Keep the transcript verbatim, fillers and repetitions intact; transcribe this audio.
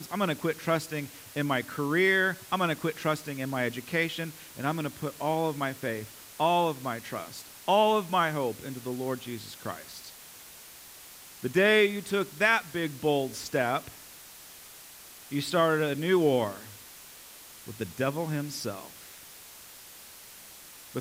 I'm going to quit trusting in my career. I'm going to quit trusting in my education. And I'm going to put all of my faith, all of my trust, all of my hope into the Lord Jesus Christ. The day you took that big, bold step, you started a new war with the devil himself.